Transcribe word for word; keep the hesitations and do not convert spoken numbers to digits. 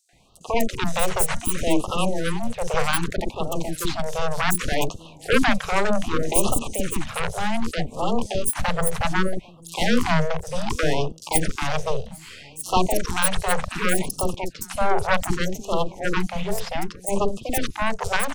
Quarantine basis details online through the Alaska Department of Fish and Game website or by calling the Invasive Species Hotline at one eight seven seven A M V A and I V. Second Alaska's Park District two Representative Rebecca Hipschert was in Petersburg last